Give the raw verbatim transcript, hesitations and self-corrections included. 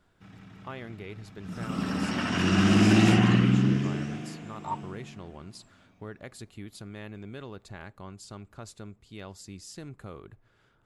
Iron Gate has been found in environments, not operational ones, where it executes a man-in-the-middle attack on some custom P L C SIM code.